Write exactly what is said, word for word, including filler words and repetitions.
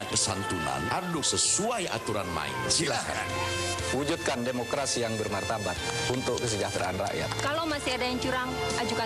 kesantunan, adu sesuai aturan main. Silakan. Wujudkan demokrasi yang bermartabat untuk kesejahteraan rakyat. Kalau masih ada yang curang, ajukan